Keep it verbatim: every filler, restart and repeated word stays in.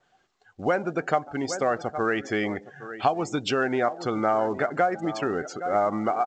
When did the company start operating? How was the journey up till now? Gu- guide me through it. Um,